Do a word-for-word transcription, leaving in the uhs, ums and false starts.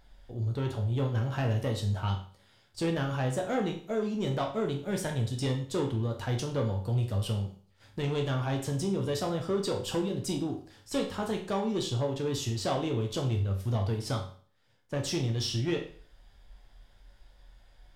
我们都会统一用男孩来代称他。这位男孩在二零二一年到二零二三年之间就读了台中的某公立高中。那因为男孩曾经有在校内喝酒抽烟的记录，所以他在高一的时候就被学校列为重点的辅导对象。在去年的十月，